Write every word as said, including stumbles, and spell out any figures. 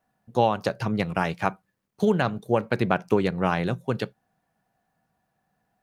ก่อนจะทำอย่างไรครับผู้นำควรปฏิบัติตัวอย่างไรแล้วควรจะ